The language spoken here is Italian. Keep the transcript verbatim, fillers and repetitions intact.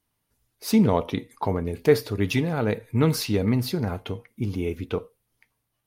Si noti come nel testo originale non sia menzionato il lievito.